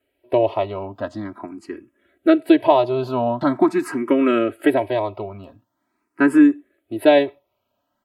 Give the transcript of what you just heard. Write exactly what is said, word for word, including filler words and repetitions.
都还有改进的空间。那最怕的就是说，可能过去成功了非常非常多年，但是你在